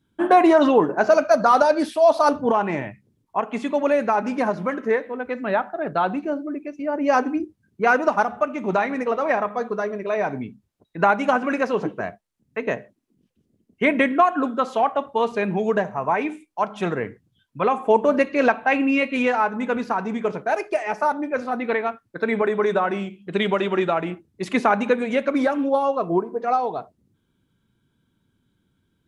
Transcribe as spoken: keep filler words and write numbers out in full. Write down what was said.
Hundred years old, ऐसा लगता है दादाजी सौ साल पुराने हैं। और किसी को बोले दादी के हस्बैंड थे तो लोग कहते मजाक कर रहे हैं, दादी के हस्बैंड कैसे यार, ये आदमी ये आदमी तो हड़प्पन की खुदाई में निकला था भाई, हड़प्पा की खुदाई में निकला ये आदमी, दादी का हस्बैंड कैसे हो सकता है? ठीक है, he did not look the sort of person who would have a wife or children। मतलब फोटो देख के लगता ही नहीं है कि ये आदमी कभी शादी भी कर सकता है। अरे क्या ऐसा आदमी कैसे शादी करेगा, इतनी बड़ी बड़ी दाढ़ी, इतनी बड़ी बड़ी दाढ़ी, इसकी शादी कभी, ये कभी यंग हुआ होगा, घोड़ी पे चढ़ा होगा।